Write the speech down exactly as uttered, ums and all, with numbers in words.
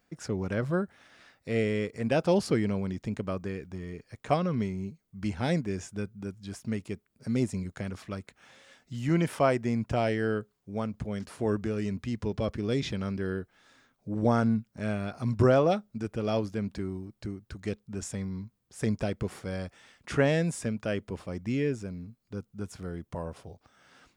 or whatever. Uh, and that also, you know, when you think about the, the economy behind this, that, that just make it amazing. You kind of like unify the entire one point four billion people population under one uh, umbrella that allows them to to to get the same same type of uh, trends, same type of ideas, and that that's very powerful.